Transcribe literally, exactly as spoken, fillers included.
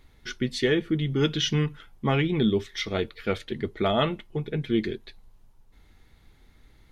speziell für die britischen Marineluftstreitkräfte geplant und entwickelt.